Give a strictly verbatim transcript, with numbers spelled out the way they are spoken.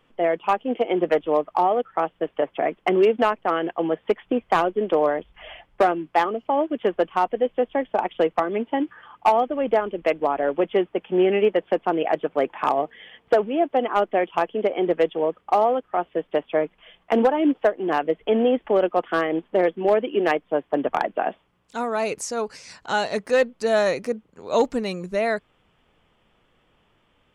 They're talking to individuals all across this district, and we've knocked on almost sixty thousand doors from Bountiful, which is the top of this district, so actually Farmington, all the way down to Bigwater, which is the community that sits on the edge of Lake Powell. So we have been out there talking to individuals all across this district, and what I'm certain of is in these political times, there's more that unites us than divides us. All right, so uh, a good, uh, good opening there.